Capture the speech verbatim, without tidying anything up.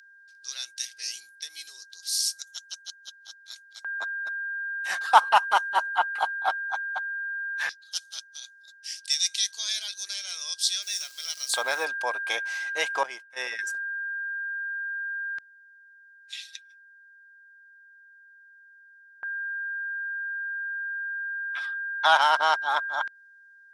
durante veinte minutos. Tienes que escoger alguna de las dos opciones y darme las razones del por qué escogiste eso.